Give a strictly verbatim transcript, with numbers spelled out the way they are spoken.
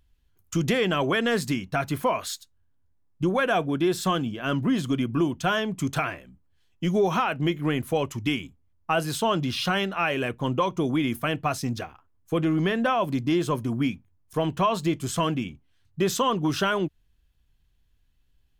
Today na Wednesday, thirty-first. The weather go dey sunny and breeze go dey blow time to time. E go hard make rain fall today, as the sun dey shine eye like conductor wey dey find passenger. For the remainder of the days of the week, from Thursday to Sunday, the sun go shine